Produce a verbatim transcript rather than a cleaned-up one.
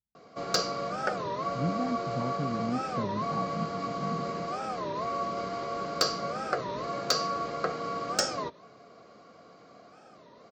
Revamped has also released several albums of its own.